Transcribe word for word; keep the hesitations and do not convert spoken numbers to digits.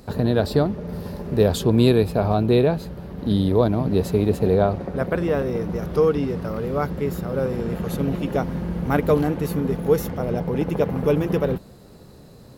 La generación de asumir esas banderas y bueno, de seguir ese legado. La pérdida de, de Astori, de Tabaré Vázquez, ahora de, de José Mujica, marca un antes y un después para la política, puntualmente para el